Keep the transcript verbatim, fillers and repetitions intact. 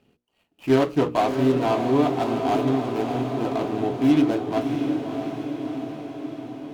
Giorgio Bari nahm nur an einem Rennen für Automobil-Weltmeisterschaften teil.